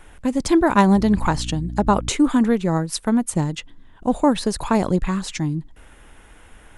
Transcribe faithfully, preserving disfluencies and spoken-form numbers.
By the timber island in question, about two hundred yards from its edge, a horse is quietly pasturing.